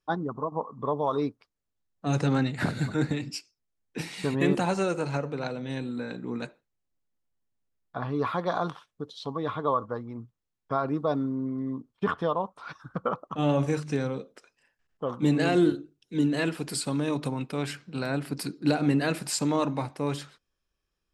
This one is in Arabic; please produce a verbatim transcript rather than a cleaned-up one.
ثانية، برافو برافو عليك. اه تمانية. ماشي. امتى تمام. حصلت الحرب العالمية ال- الأولى؟ آه، هي حاجة ألف وتسعمية حاجة وأربعين تقريبا. في اختيارات؟ اه في اختيارات. طب من قول. ال من ألف وتسعمية وتمنتاشر ل ألف وت... لا من ألف وتسعمية وأربعتاشر